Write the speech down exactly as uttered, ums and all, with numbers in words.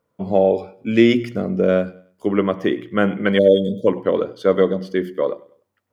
har liknande problematik. Men, men jag har ingen koll på det, så jag vågar inte stifta på det.